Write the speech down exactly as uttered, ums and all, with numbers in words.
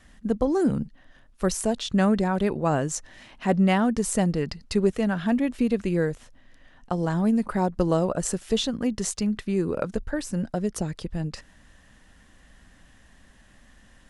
The balloon, for such no doubt it was, had now descended to within a hundred feet of the earth, allowing the crowd below a sufficiently distinct view of the person of its occupant.